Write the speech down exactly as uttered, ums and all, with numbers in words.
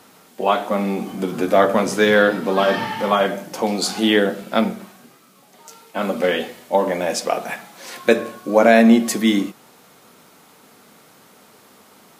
black one, the, the dark ones there, the light, the light tones here. I'm, I'm not very organized about that. But what I need to be